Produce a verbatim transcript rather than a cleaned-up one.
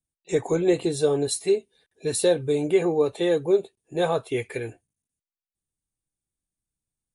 Lêkolînekî zanistî li ser bingeh û wateya gund nehatiye kirin.